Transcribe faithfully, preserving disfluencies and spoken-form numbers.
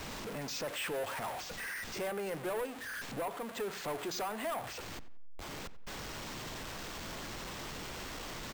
and sexual health. Tammy and Billy, welcome to Focus on Health.